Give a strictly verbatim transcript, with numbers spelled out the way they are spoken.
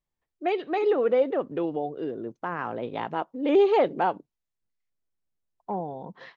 ไม่ไม่รู้ได้แบบดูวงอื่นหรือเปล่าอะไรอย่างเงี้ยแบบลี่เห็นแบบอ๋อ